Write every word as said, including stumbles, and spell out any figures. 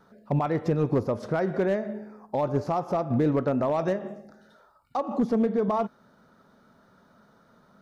हमारे चैनल को सब्सक्राइब करें और साथ साथ बेल बटन दबा दें। अब कुछ समय के बाद